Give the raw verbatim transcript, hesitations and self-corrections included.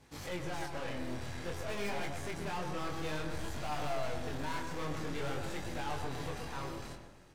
Exactly. They're spinning at like six thousand R P M. About uh, the maximum can be around six thousand foot pounds